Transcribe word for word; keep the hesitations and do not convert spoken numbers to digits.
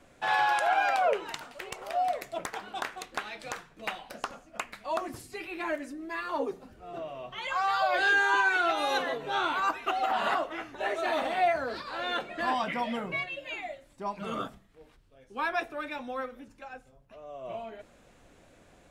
Like a boss. Oh, it's sticking out of his mouth. Oh. I don't know. Oh, oh, oh, there's a hair. Oh, don't move. Many hairs. Don't move. Why am I throwing out more of its guts? Oh.